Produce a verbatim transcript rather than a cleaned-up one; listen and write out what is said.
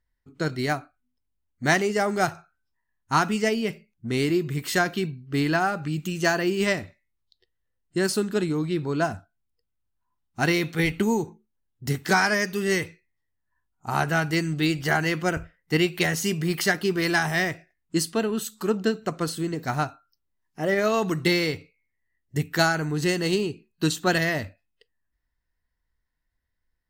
उत्तर दिया, मैं नहीं जाऊंगा, आप ही जाइए, मेरी भिक्षा की बेला बीती जा रही है। यह सुनकर योगी बोला, अरे पेटू, धिक्कार है तुझे, आधा दिन बीत जाने पर तेरी कैसी भिक्षा की बेला है। इस पर उस क्रुद्ध तपस्वी ने कहा, अरे ओ बुड्ढे, धिक्कार मुझे नहीं तुझ पर है।